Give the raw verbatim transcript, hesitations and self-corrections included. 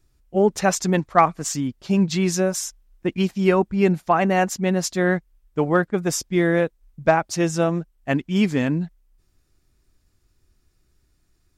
Old Testament prophecy, King Jesus, the Ethiopian finance minister, the work of the Spirit, baptism, and even